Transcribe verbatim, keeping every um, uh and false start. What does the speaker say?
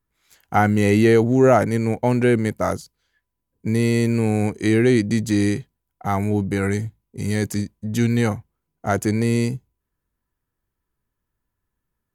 àmì ẹ̀yẹ wúrà nínú one hundred meters nínú eré ìdíje àwọn obìnrin ìyẹn ti junior àti ní